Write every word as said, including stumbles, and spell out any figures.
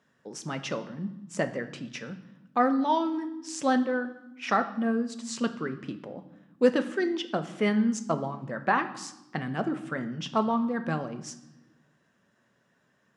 My children, said their teacher, are long, slender, sharp-nosed, slippery people, with a fringe of fins along their backs and another fringe along their bellies.